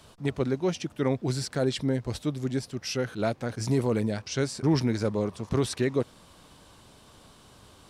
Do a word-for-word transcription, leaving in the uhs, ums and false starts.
niepodległości, którą uzyskaliśmy po stu dwudziestu trzech latach zniewolenia przez różnych zaborców pruskiego.